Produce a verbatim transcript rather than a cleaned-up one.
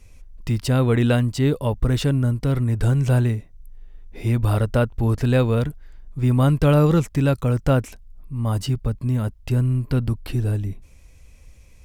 तिच्या वडिलांचे ऑपरेशननंतर निधन झाले हे भारतात पोहोचल्यावर विमानतळावरच तिला कळताच माझी पत्नी अत्यंत दुःखी झाली.